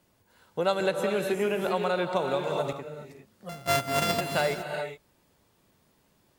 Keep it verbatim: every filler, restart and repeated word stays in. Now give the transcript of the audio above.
U nagħmel lek Sinjur Sinjur nilqgħu ma' lil Pawla għamilna dik. Tajt.